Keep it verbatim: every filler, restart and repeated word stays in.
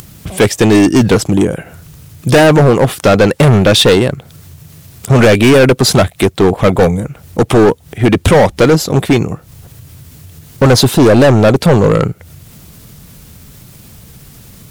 uppväxten i idrottsmiljöer. Där var hon ofta den enda tjejen. Hon reagerade på snacket och jargongen och på hur det pratades om kvinnor. Och när Sofia lämnade tonåren